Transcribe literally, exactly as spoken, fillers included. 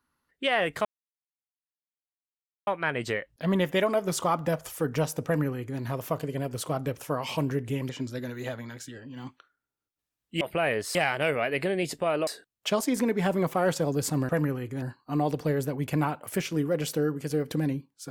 Yeah, they can't, can't manage it. I mean, if they don't have the squad depth for just the Premier League, then how the fuck are they going to have the squad depth for one hundred game editions they're going to be having next year, you know? Yeah, players. Yeah, I know, right? They're going to need to buy a lot. Chelsea is going to be having a fire sale this summer, Premier League, there on all the players that we cannot officially register because we have too many. So.